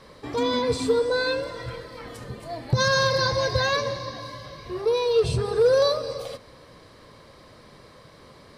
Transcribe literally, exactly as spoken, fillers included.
তার সমান তার অবদান নেই শুরু